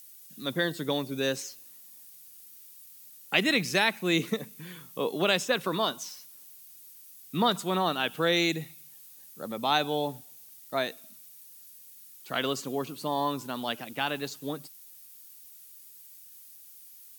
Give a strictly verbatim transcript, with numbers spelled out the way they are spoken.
my parents are going through this. I did exactly what I said for months. Months went on. I prayed, read my Bible, right? Tried to listen to worship songs, and I'm like, I gotta just want to.